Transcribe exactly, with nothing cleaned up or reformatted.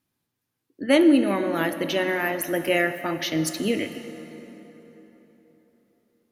Then we normalize the generalized Laguerre functions to unity.